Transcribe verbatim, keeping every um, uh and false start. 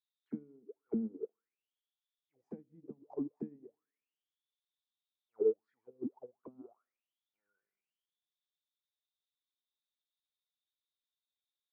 que euh, il s'agit d'emprunter, euh, si je ne me trompe pas,